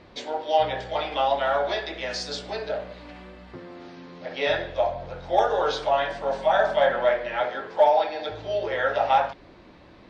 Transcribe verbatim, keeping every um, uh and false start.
We're blowing a twenty mile an hour wind against this window. Again, the, the corridor is fine for a firefighter right now. You're crawling in the cool air, the hot